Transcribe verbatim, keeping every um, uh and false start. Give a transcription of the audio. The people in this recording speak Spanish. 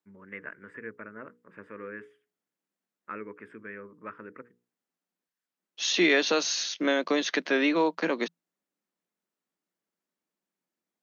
moneda no sirve para nada, o sea, solo es algo que sube o baja de precio. Sí, esas meme coins que te digo, creo que